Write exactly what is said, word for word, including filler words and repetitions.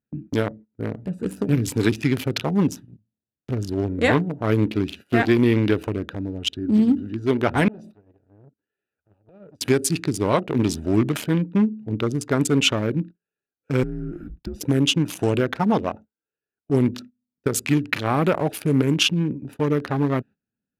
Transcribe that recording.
Ja, ja. Das ist so. Ja, das ist 'ne richtige Vertrauensperson, Ja. ne, eigentlich für Ja. denjenigen, der vor der Kamera steht. Mhm. Wie so 'n Geheimnisträger, ja. Aber es wird sich gesorgt um das Wohlbefinden, und das ist ganz entscheidend, äh, des Menschen vor der Kamera. Und das gilt grade auch für Menschen vor der Kamera